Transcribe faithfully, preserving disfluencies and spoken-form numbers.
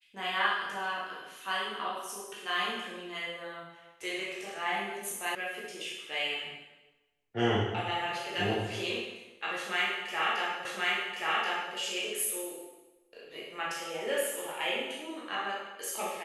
Na ja, da, äh, fallen auch so kleinkriminelle Delikte rein, wie zum Bei Graffiti-Sprayen. Mhm. Und dann habe ich gedacht: Mhm. „Okay“, aber ich meine, klar, damit ich meine, klar, damit beschädigst du, äh, Materielles oder Eigentum, aber es kommt